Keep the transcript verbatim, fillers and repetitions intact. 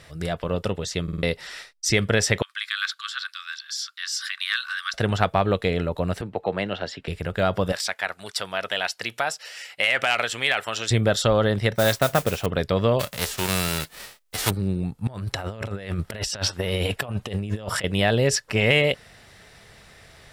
un día por otro pues siempre, siempre se complican las cosas, entonces es, es genial. Además tenemos a Pablo que lo conoce un poco menos, así que creo que va a poder sacar mucho más de las tripas. Eh, para resumir, Alfonso es inversor en cierta startup, pero sobre todo es un... es un montador de empresas de contenido geniales que